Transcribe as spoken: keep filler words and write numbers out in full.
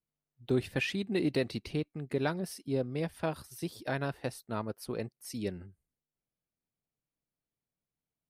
Durch verschiedene Identitäten gelang es ihr mehrfach sich einer Festnahme zu entziehen.